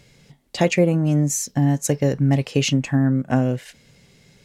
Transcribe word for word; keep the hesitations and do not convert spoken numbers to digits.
Titrating means uh, it's like a medication term of